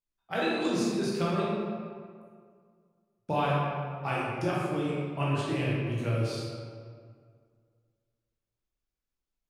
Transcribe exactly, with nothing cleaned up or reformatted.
I didn't really see this coming but I definitely understand because